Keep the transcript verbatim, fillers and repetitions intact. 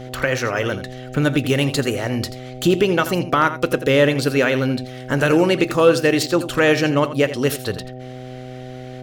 Treasure Island, from the beginning to the end, keeping nothing back but the bearings of the island, and that only because there is still treasure not yet lifted.